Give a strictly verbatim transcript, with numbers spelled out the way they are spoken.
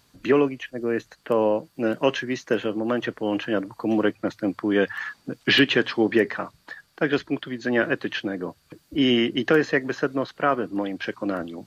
biologicznego jest to oczywiste, że w momencie połączenia dwóch komórek następuje życie człowieka, także z punktu widzenia etycznego. I, i to jest jakby sedno sprawy w moim przekonaniu.